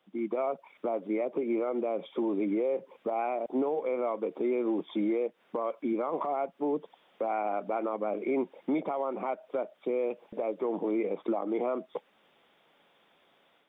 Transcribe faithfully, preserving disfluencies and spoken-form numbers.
دیدار وضعیت ایران در سوریه و نوع رابطه روسیه با ایران خواهد بود و بنابراین میتوان حدس زد که در جمهوری اسلامی هم